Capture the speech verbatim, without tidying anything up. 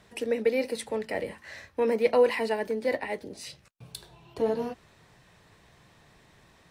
المهبليه اللي كتكون كارهه. المهم هذه اول حاجه غادي ندير، عاد نجي.